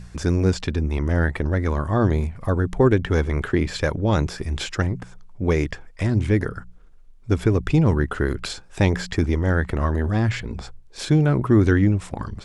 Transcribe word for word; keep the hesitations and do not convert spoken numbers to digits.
enlisted in the American Regular Army are reported to have increased at once in strength, weight, and vigor. The Filipino recruits, thanks to the American Army rations, soon outgrew their uniforms